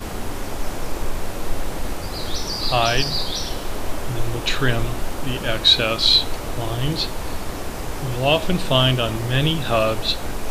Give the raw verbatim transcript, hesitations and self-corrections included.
hide, and then we'll trim the excess lines. You'll often find on many hubs